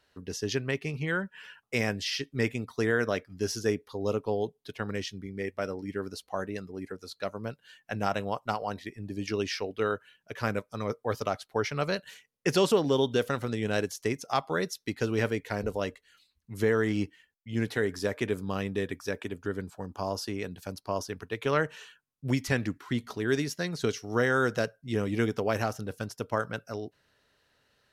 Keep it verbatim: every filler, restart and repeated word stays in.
decision making here, and sh- making clear like this is a political determination being made by the leader of this party and the leader of this government, and not not wanting to individually shoulder a kind of unorthodox portion of it. It's also a little different from the United States operates, because we have a kind of like very unitary executive minded, executive driven foreign policy and defense policy in particular. We tend to pre-clear these things, so it's rare that you know you don't get the White House and Defense Department